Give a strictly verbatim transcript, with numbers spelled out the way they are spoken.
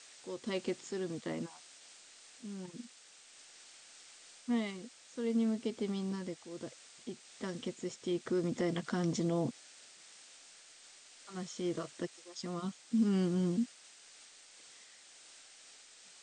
こう対決するみたいな。うん。はい。それに向けてみんなでこうだ、一団結していくみたいな感じの話だった気がします。うんうん。